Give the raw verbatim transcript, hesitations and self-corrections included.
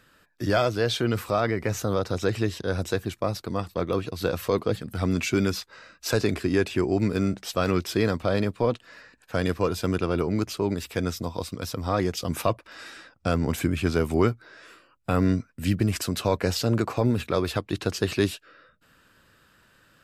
Ja, sehr schöne Frage. Gestern war tatsächlich, äh, hat sehr viel Spaß gemacht, war, glaube ich, auch sehr erfolgreich und wir haben ein schönes Setting kreiert hier oben in zwei null zehn am Pioneerport. Pioneerport ist ja mittlerweile umgezogen. Ich kenne es noch aus dem S M H, jetzt am F A B ähm, und fühle mich hier sehr wohl. Ähm, wie bin ich zum Talk gestern gekommen? Ich glaube, ich habe dich tatsächlich